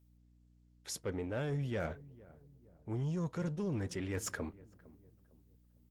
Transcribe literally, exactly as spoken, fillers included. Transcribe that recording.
Вспоминаю я. У нее кордон на Телецком.